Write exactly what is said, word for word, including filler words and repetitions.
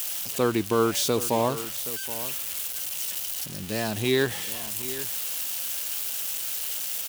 thirty birds so far. And then down here,